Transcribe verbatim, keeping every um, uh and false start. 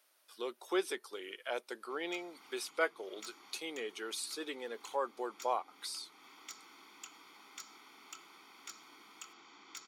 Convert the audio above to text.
looked quizzically at the grinning, bespectacled teenager sitting in a cardboard box.